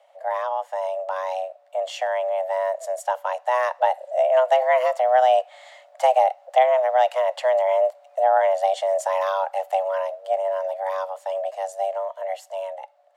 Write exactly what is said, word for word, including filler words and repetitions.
gravel thing by insuring events and stuff like that. But, you know, they're going to have to really take a, they're going to have to really kind of turn their in, their organization inside out if they want to get in on the gravel thing, because they don't understand it.